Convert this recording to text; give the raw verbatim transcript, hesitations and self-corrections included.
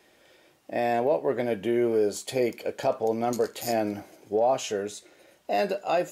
And what we're going to do is take a couple number ten washers, and I've